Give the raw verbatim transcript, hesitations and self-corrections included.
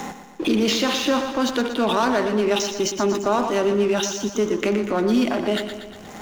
Il est chercheur postdoctoral à l'université Stanford et à l'université de Californie à Berkeley.